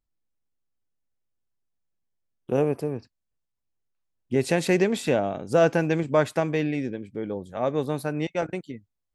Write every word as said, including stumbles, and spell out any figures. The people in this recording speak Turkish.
Evet, evet. Geçen şey demiş ya, zaten demiş baştan belliydi demiş böyle olacak. Abi o zaman sen niye geldin ki?